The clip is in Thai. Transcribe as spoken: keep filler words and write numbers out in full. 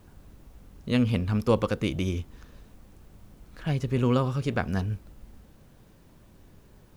ยังเห็นทำตัวปกติดีใครจะไปรู้แล้วว่าเขาคิดแบบนั้น